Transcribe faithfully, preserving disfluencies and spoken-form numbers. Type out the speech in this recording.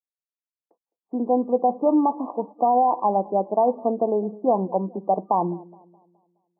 Su interpretación más ajustada a la teatral fue en televisión con Peter Pan.